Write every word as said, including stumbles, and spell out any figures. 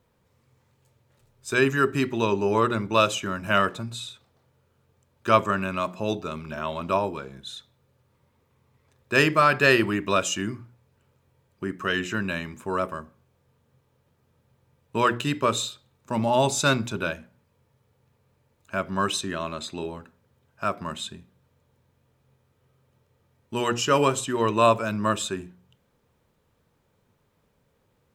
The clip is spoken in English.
Save your people, O Lord, and bless your inheritance. Govern and uphold them now and always. Day by day we bless you. We praise your name forever. Lord, keep us from all sin today. Have mercy on us, Lord. Have mercy. Lord, show us your love and mercy.